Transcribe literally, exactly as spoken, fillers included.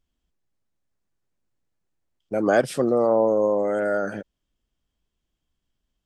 لما عرفوا انه